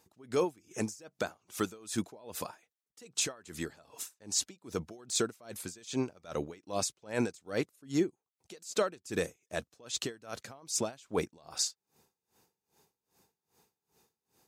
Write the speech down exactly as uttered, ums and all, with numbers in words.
Wegovy and Zepbound for those who qualify. Take charge of your health and speak with a board-certified physician about a weight loss plan that's right for you. Get started today at plushcare.com slash weight loss.